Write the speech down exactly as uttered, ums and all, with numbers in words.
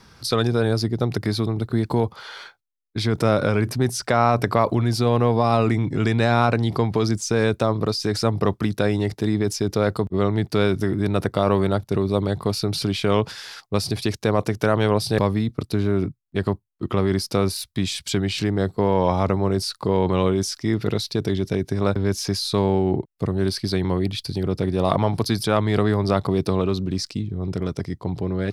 Celé ten jazyk je tam taky, jsou tam takový jako, že ta rytmická, taková unizónová, lin, lineární kompozice je tam prostě, jak se tam proplítají některé věci, je to jako velmi, to je jedna taková rovina, kterou tam jako jsem slyšel vlastně v těch tématech, která mě vlastně baví, protože jako klavírista spíš přemýšlím jako harmonicko-melodicky prostě, takže tady tyhle věci jsou pro mě vždycky zajímavé, když to někdo tak dělá. A mám pocit, že třeba Mírovi Honzákovi je tohle dost blízký, že on takhle taky komponuje.